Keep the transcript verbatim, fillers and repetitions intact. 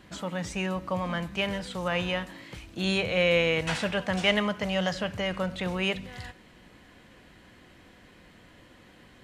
sus residuos, cómo mantienen su bahía y eh, nosotros también hemos tenido la suerte de contribuir